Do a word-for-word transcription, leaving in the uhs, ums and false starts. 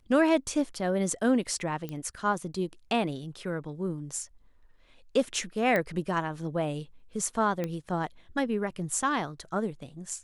Nor had Tifto in his own extravagance caused the Duke any incurable wounds. If Tregear could be got out of the way, his father, he thought, might be reconciled to other things.